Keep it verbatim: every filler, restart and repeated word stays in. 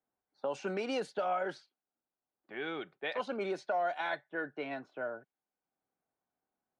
Social media stars. Dude. They, Social media star, actor, dancer.